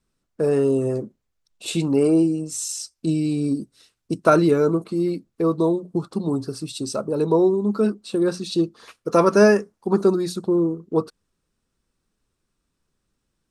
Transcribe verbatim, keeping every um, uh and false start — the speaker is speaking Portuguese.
é, chinês e italiano que eu não curto muito assistir, sabe? Alemão eu nunca cheguei a assistir. Eu tava até comentando isso com outro